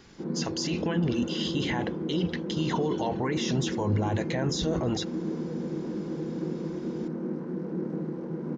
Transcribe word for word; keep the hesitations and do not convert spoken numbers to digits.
Subsequently, he had eight keyhole operations for bladder cancer and